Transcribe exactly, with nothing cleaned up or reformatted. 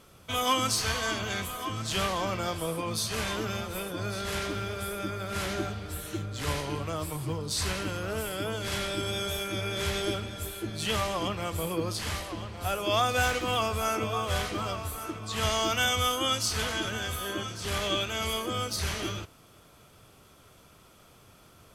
حسین جانم حسین جانم حسین جانم حسین ارواح ارواح ارواح جانم حسین جانم حسین